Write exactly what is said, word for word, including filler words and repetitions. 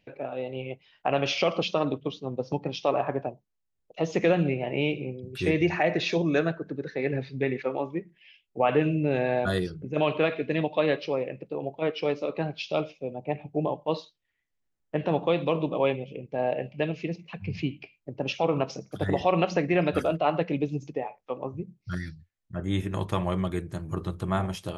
يعني انا مش شرط اشتغل دكتور سنان بس، ممكن اشتغل اي حاجه تانية. تحس كده ان يعني ايه، مش هي اوكي. دي حياه الشغل اللي انا كنت متخيلها في بالي، فاهم قصدي؟ وبعدين آه، ايوه. زي ما قلت لك الدنيا مقيد شويه، انت بتبقى مقيد شويه سواء كان هتشتغل في مكان حكومه او خاص. انت مقيد برضو باوامر، انت انت دايما في ناس بتتحكم فيك، انت مش حر نفسك. انت تبقى ايوه. حر نفسك دي لما تبقى انت عندك البيزنس بتاعك، فاهم قصدي؟ ايوه. ما دي نقطة مهمة جدا برضه، انت مهما اه. اشتغلت